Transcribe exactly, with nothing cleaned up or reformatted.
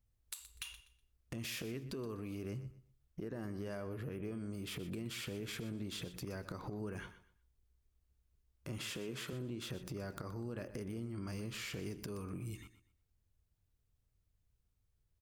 Enshusho eyetoreire y'erangi ya bujwa eri omu maisho g'enshusho y'eshonda ishatu ya kahuura. Enshusho y'eshonda ishatu ya kahuura eri enyuma y'enshusho eyetoreire.